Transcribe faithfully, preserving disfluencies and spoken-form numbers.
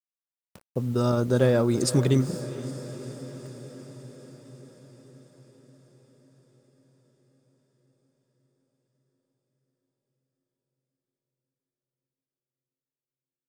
طب ده ده رايق أوي، اسمه جرين.